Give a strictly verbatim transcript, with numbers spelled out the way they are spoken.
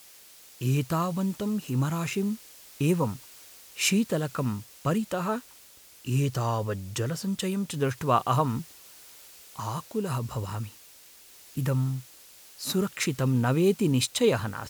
एतावन्तं हिमराशिम् एवं शीतलकं परितः एतावत् जलसञ्चयं च दृष्ट्वा अहम् आकुलः भवामि, इदं सुरक्षितं न वेति निश्चयः नास्ति।